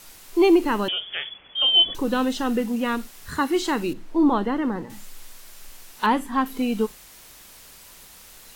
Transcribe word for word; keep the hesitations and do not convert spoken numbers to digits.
نمیتوانم کدامشان بگویم خفه شوید، او مادر من است. از هفته دو